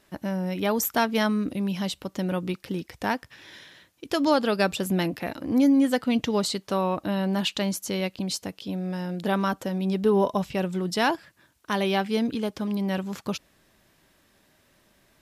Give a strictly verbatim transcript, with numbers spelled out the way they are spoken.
Ja ustawiam, Michaś potem robi klik, tak? I to była droga przez mękę. Nie, nie zakończyło się to na szczęście jakimś takim dramatem i nie było ofiar w ludziach, ale ja wiem, ile to mnie nerwów kosztuje.